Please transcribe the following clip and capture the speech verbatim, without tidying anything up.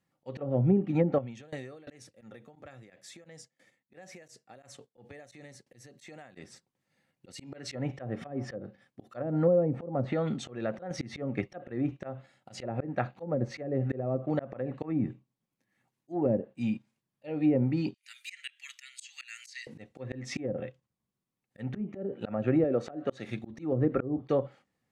otros dos mil quinientos millones de dólares en recompras de acciones gracias a las operaciones excepcionales. Los inversionistas de Pfizer buscarán nueva información sobre la transición que está prevista hacia las ventas comerciales de la vacuna para el COVID. Uber y Airbnb también reportan su balance después del cierre. En Twitter, la mayoría de los altos ejecutivos de producto